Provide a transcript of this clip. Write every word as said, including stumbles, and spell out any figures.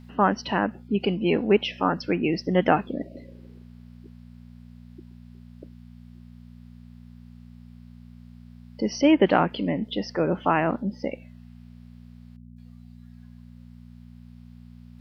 Fonts tab, you can view which fonts were used in a document. To save the document, just go to File and Save.